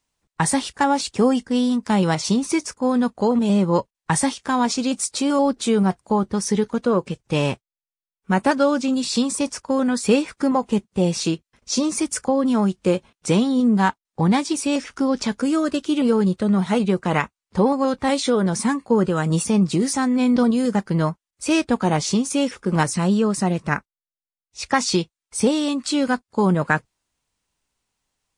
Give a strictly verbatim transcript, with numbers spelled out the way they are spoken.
旭川市教育委員会は新設校の校名を旭川市立中央中学校とすることを決定。また同時に新設校の制服も決定し、新設校において全員が同じ制服を着用できるようにとの配慮から、統合対象のさん校ではにせんじゅうさんねんど入学の生徒から新制服が採用された。しかし、西苑中学校の学